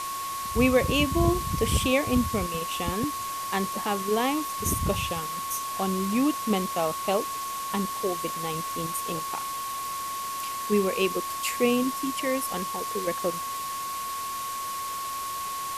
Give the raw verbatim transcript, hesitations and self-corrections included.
We were able to share information and to have live discussions on youth mental health and COVID nineteen's impact. We were able to train teachers on how to recognize